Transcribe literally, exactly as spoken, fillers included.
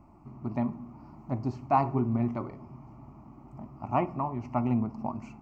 with them, that this tag will melt away. Right now you're struggling with fonts.